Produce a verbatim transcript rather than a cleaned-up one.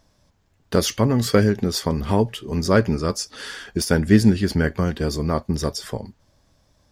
Das Spannungsverhältnis von Haupt- und Seitensatz ist ein wesentliches Merkmal der Sonatensatzform.